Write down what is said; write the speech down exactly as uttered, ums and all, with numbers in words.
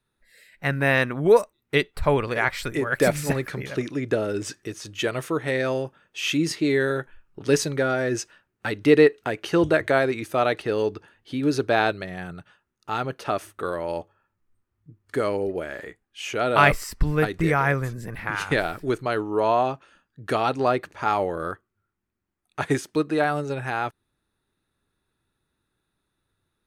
And then, whoa, it totally actually it works. It definitely exactly completely does. It's Jennifer Hale. She's here. Listen, guys, I did it. I killed that guy that you thought I killed. He was a bad man. I'm a tough girl. Go away. Shut up. I split I the islands in half. Yeah, with my raw, godlike power. I split the islands in half.